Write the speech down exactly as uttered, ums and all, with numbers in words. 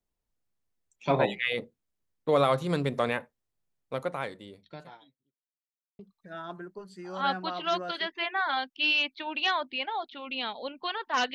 ครับผมแต่ยังไงตัวเราที่มันเป็นตอนเนี้ยเราก็ตายอยู่ดีก็ตายहाँ बिल्कुल श्योर हाँ है हम कुछ आपकी लोग बात तो से जैसे ना कि चूड़ियां होती है ना, वो चूड़ियां उनको ना धागे